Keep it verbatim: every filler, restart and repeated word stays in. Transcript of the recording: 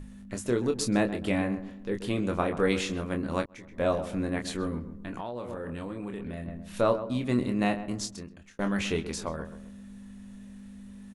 As their lips met again, there came the vibration of an electric bell from the next room, and Oliver, knowing what it meant, felt even in that instant a tremor shake his heart.